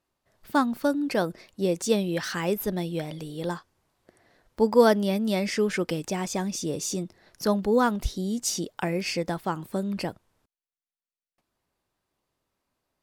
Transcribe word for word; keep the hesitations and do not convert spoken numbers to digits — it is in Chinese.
放风筝也渐与孩子们远离了。不过年年叔叔给家乡写信，总不忘提起儿时的放风筝。